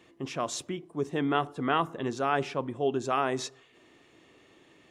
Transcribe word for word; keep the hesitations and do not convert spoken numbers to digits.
and shall speak with him mouth to mouth, and his eyes shall behold his eyes,